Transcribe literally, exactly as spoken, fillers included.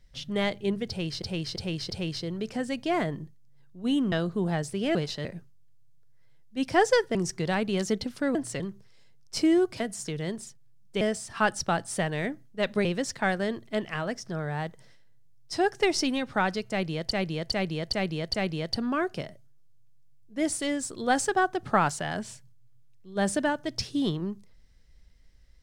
net invitation, invitation, because again, we know who has the intuition. Because of things good ideas into fruition, two CAD students, this Hotspot Center, that Davis Carlin and Alex Norad took their senior project idea to idea to idea to idea to idea to market. This is less about the process, less about the team,